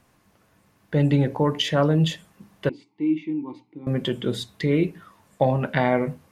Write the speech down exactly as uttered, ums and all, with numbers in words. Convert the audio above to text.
Pending a court challenge, the station was permitted to stay on-air.